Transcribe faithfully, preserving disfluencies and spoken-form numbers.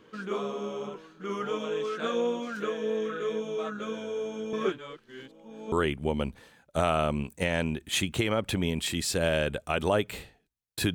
Great woman. Um, and she came up to me and she said, I'd like